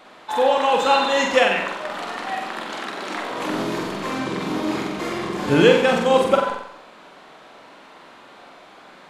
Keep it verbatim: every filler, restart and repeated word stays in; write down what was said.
två noll Sandviken. Lukas Mossberg.